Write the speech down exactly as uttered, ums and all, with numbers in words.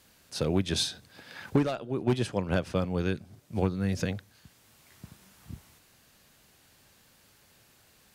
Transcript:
So we just we like we, we just want them to have fun with it more than anything.